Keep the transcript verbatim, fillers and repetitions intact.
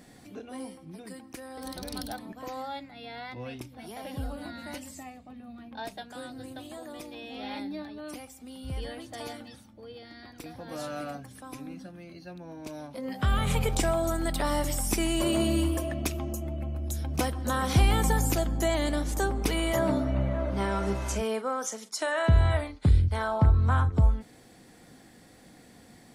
Mag-ampon, ayan. May tayo na. Uh, sa mga gustong bumili, ayan. Pure Siamese po yan. Ito pa ba? Inisa mo yung isa mo. And I had control on the driver's seat, but my hands are slipping off the wheel. Now the tables have turned. Now I'm up on